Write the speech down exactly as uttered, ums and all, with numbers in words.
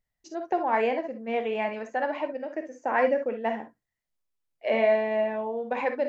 مش نكتة معينة في دماغي يعني، بس أنا باحب نكت الصعايدة كلّها، آآ وباحب